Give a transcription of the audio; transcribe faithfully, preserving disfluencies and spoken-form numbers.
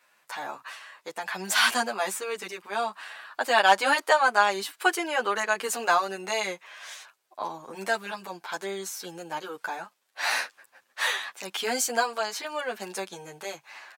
같아요. 일단 감사하다는 말씀을 드리고요. 아, 제가 라디오 할 때마다 이 슈퍼주니어 노래가 계속 나오는데 어, 응답을 한번 받을 수 있는 날이 올까요? 제가 기현 씨는 한번 실물로 뵌 적이 있는데